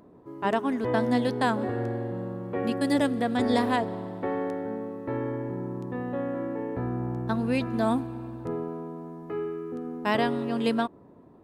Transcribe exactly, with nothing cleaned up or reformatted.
Para akong lutang na lutang. Hindi ko naramdaman lahat. Ang weird, no? Parang yung limang